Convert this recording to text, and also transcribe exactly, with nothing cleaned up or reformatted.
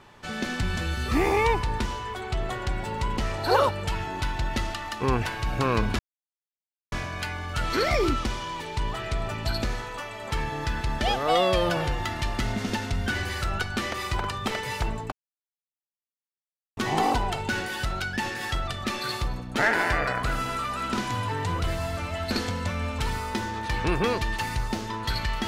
Mm-hmm. Mm-hmm.